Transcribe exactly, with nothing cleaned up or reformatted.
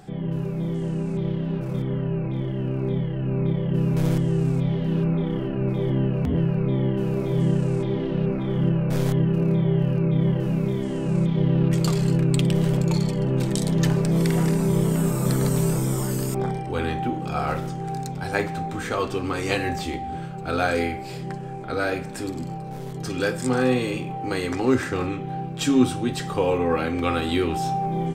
When I do art, I like to push out all my energy. I like, I like to, to let my, my emotion choose which color I'm gonna use.